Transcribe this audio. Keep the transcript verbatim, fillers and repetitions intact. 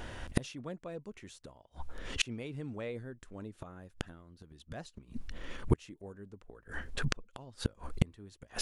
As she went by a butcher's stall, she made him weigh her twenty-five pounds of his best meat, which she ordered the porter to put also into his basket.